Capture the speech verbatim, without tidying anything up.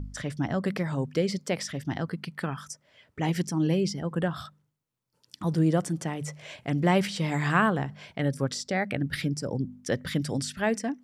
Het geeft mij elke keer hoop. Deze tekst geeft mij elke keer kracht. Blijf het dan lezen, elke dag. Al doe je dat een tijd. En blijf het je herhalen. En het wordt sterk en het begint te, on- het begint te ontspruiten.